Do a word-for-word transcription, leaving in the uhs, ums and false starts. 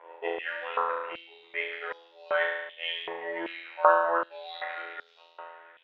If you're one of the people who makes their own toys, cardboard boxes,